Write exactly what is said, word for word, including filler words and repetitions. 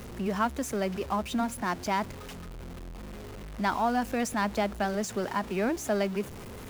you have to select the option of Snapchat. Now all of your Snapchat friend list will appear. Select the